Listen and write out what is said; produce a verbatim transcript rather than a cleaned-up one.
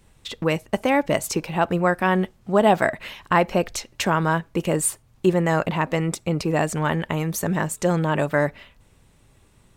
with a therapist who could help me work on whatever. I picked trauma because even though it happened in two thousand one, I am somehow still not over